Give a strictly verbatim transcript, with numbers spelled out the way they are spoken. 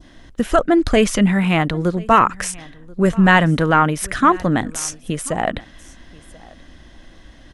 The footman placed in her hand a little box with Madame Delaunay's compliments, he said.